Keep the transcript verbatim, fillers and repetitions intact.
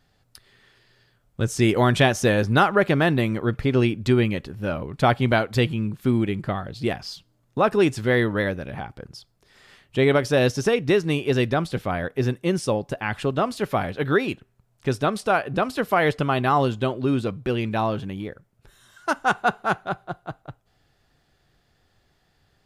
Let's see. Orange Chat says, not recommending repeatedly doing it, though. Talking about taking food in cars. Yes. Luckily, it's very rare that it happens. Jacob Buck says, to say Disney is a dumpster fire is an insult to actual dumpster fires. Agreed. Because dumpster, dumpster fires, to my knowledge, don't lose a billion dollars in a year.